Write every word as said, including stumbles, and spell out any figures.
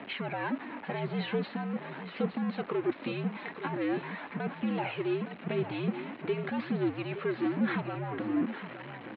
अक्षरा, राजेश रसन, सपन चक्रवर्ती आरो बापि लाहिरी बायदि देंखो सुजुगिरिफोरजों हाबा मावदोंमोन।